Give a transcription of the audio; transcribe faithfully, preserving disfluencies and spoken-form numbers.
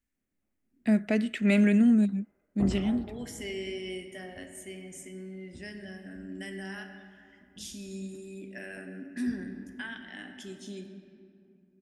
Heu, pas du tout, même le nom me me dit rien En du tout. gros, c'est tu as c'est c'est une jeune, heu, nana qui, hem, a a qui qui